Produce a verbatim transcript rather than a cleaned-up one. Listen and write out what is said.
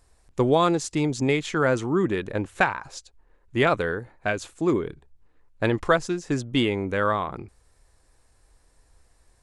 The one esteems nature as rooted and fast, the other as fluid, and impresses his being thereon.